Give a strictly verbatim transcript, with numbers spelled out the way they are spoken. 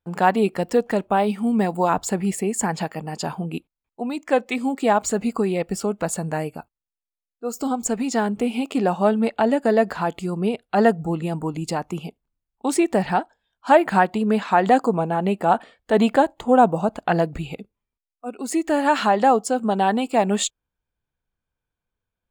जानकारी एकत्रित कर पाई हूँ मैं वो आप सभी से साझा करना चाहूँगी। उम्मीद करती हूँ कि आप सभी को ये एपिसोड पसंद आएगा। दोस्तों, हम सभी जानते हैं कि लाहौल में अलग अलग घाटियों में अलग बोलियां बोली जाती हैं। उसी तरह हर घाटी में हालडा को मनाने का तरीका थोड़ा बहुत अलग भी है और उसी तरह हालडा उत्सव मनाने के अनुष्ठान